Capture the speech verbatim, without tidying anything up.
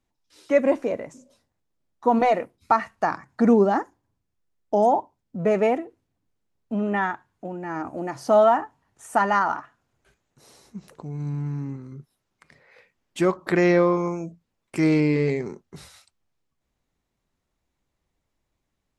¿Qué prefieres? ¿Comer pasta cruda o beber una, una, una soda salada? Mm, yo creo que